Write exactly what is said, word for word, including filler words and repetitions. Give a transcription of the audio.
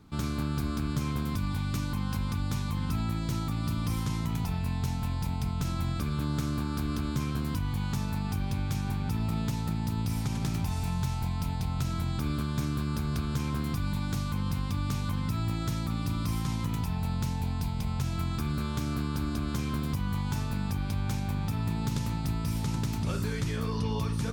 Поднялось